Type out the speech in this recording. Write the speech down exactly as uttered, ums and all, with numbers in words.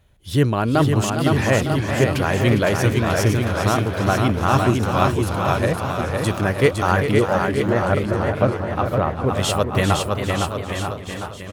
یہ ماننا مشکل ہے کہ ڈرائیونگ لائسنس حاصل کرنا اتنا ہی ناخوشگوار ہوتا ہے جتنا کہ آر ٹی او آفس میں ہر موقع پر افراد کو رشوت دینا۔